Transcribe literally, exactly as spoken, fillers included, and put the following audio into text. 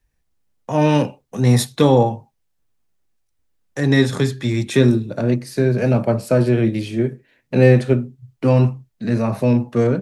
On instaure un être spirituel avec ce- un apprentissage religieux, un être dont les enfants ont peur.